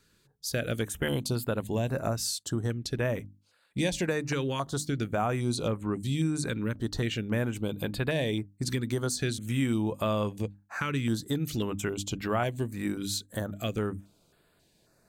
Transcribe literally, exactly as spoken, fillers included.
set of experiences that have led us to him today. Yesterday, Joe walked us through the values of reviews and reputation management, and today he's going to give us his view of how to use influencers to drive reviews and other.